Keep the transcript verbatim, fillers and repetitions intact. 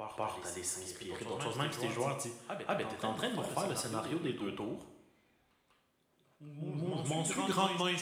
par peur d'aller s'inspirer d'autres choses, même si t'es joueur, tu dis, ah ben t'es en train de refaire le scénario des deux tours. Moi, je m'en suis grandement